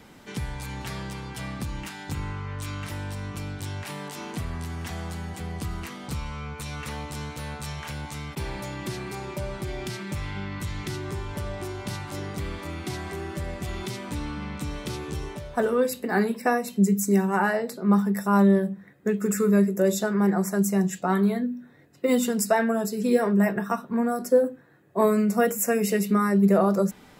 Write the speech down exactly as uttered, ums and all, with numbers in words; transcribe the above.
Hallo, ich bin Annika, ich bin siebzehn Jahre alt und mache gerade mit Kulturwerke Deutschland mein Auslandsjahr in Spanien. Ich bin jetzt schon zwei Monate hier und bleibe noch acht Monate und heute zeige ich euch mal, wie der Ort aussieht.